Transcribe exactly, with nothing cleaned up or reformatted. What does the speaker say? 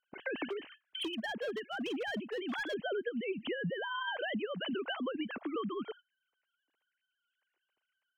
I date familiari che li vanno al saluto della radio pentru că am vorbit acolo tot.